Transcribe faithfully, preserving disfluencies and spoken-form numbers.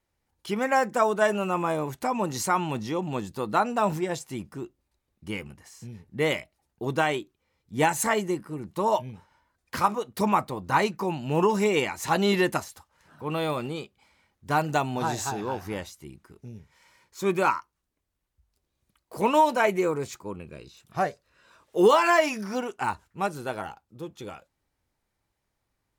決められたお題の名前をに文字さん文字よん文字とだんだん増やしていくゲームです、うん、例お題野菜で来ると、うん、カブトマト大根モロヘイヤサニーレタスとこのようにだんだん文字数を増やしていく、はいはいはいはい、それではこのお題でよろしくお願いします、はい、お笑いグルあまずだからどっちが